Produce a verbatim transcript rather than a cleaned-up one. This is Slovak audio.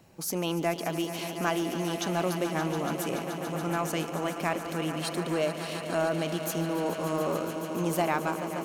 Musíme im dať, aby mali niečo na rozbeh ambulancie. Možno naozaj lekár, ktorý vyštuduje medicínu, nezarába